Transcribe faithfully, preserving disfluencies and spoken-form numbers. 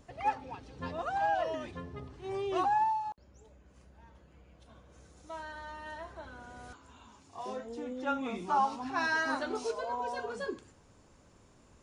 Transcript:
Ôi, chưa chân mình xong tha. Cố dâm, cố dâm, cố dâm, cố dâm.